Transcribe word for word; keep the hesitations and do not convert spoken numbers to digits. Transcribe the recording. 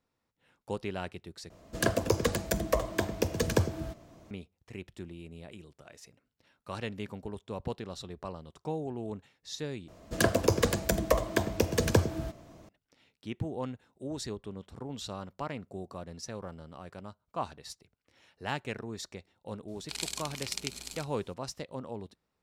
Kotilääkitykset. Triptyliiniä iltaisin. Kahden viikon kuluttua potilas oli palannut kouluun, söi. Kipu on uusiutunut runsaan parin kuukauden seurannan aikana kahdesti. Lääkeruiske on uusittu kahdesti ja hoitovaste on ollut